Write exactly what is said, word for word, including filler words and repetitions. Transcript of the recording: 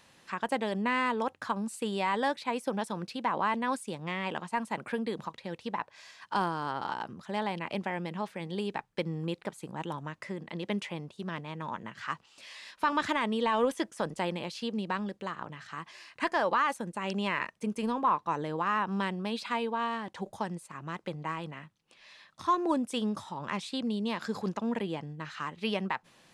ค่ะก็จะเดินหน้าลดของเสียเลิกใช้ส่วนผสมที่แบบว่าเน่าเสียง่ายแล้วก็สร้างสรรค์เครื่องดื่มค็อกเทลที่แบบเอ่อเขาเรียกอะไรนะ environmental friendly แบบเป็นมิตรกับสิ่งแวดล้อมมากขึ้นอันนี้เป็นเทรนด์ที่มาแน่นอนนะคะฟังมาขนาดนี้แล้วรู้สึกสนใจในอาชีพนี้บ้างหรือเปล่านะคะถ้าเกิดว่าสนใจเนี่ยจริงๆต้องบอกก่อนเลยว่ามันไม่ใช่ว่าทุกคนสามารถเป็นได้นะข้อมูลจริงของอาชีพนี้เนี่ยคือคุณต้องเรียนนะคะเรียนแบบ